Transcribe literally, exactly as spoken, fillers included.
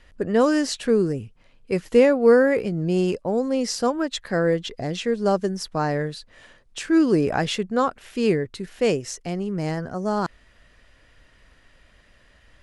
But know this truly, if there were in me only so much courage as your love inspires, truly I should not fear to face any man alive.